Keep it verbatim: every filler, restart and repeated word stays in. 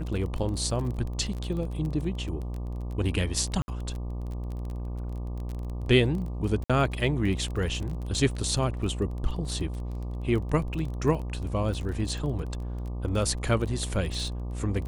apparently upon some particular individual when he gave a start. Then, with a dark, angry expression, as if the sight was repulsive, he abruptly dropped the visor of his helmet, and thus covered his face from the